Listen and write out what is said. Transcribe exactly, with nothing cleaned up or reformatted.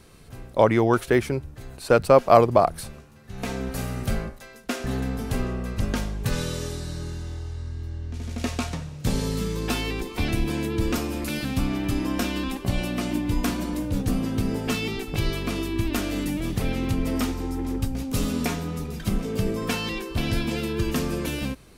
audio workstation sets up out of the box.